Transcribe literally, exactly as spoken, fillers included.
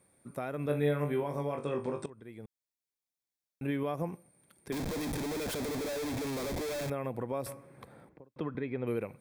താരം തന്നെയാണ് വിവാഹ വാർത്തകൾ പുറത്തുവിട്ടിരിക്കുന്നത്. വിവാഹം തിരുപ്പതി തിരുമല ക്ഷേത്രത്തിലായിരിക്കും നടക്കുക എന്നാണ് പ്രഭാസ് പുറത്തുവിട്ടിരിക്കുന്ന വിവരം.